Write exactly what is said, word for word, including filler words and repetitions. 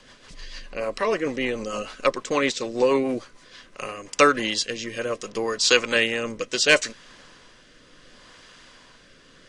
Uh, probably going to be in the upper twenties to low um, thirties as you head out the door at seven A M But this afternoon